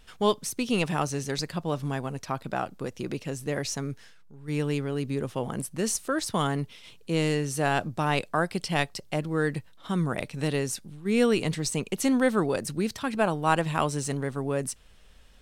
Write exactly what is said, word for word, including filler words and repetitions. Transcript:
Well, speaking of houses, there's a couple of them I want to talk about with you because there are some really, really beautiful ones. This first one is uh, by architect Edward Humrick that is really interesting. It's in Riverwoods. We've talked about a lot of houses in Riverwoods.